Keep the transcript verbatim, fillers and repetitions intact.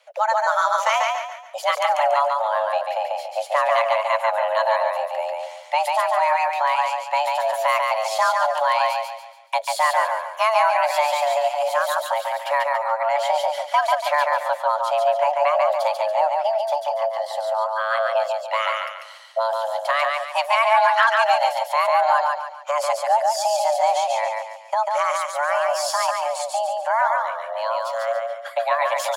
One of the Hall of Fame? He's not going to win multiple M V Ps. He's probably not going to have to win another M V P. Based on where he plays, based on the fact that he seldom plays, et cetera. And the organization, he's also played for a terrible organization. That was a terrible football team. He Peyton Manning was taking them. He was taking them to the Super Bowl on his back most of the time. If Andrew Luck, I'll give you this. If Andrew Luck has a good season this year, he'll pass Brian Sipe and Steve Burrow in the all-time yardage